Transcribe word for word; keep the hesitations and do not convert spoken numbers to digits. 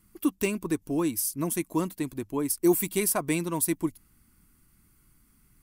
Muito tempo depois, não sei quanto tempo depois, eu fiquei sabendo, não sei por